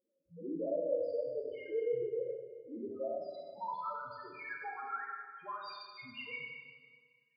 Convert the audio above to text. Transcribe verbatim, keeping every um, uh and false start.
Plus,